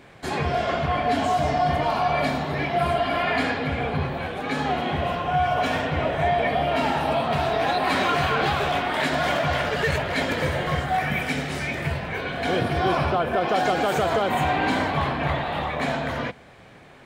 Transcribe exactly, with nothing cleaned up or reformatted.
Drive, drive, drive, drive, drive, drive.